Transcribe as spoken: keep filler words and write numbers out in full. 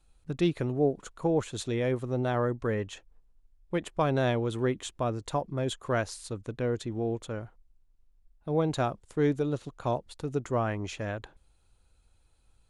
The deacon walked cautiously over the narrow bridge, which by now was reached by the topmost crests of the dirty water, and went up through the little copse to the drying shed.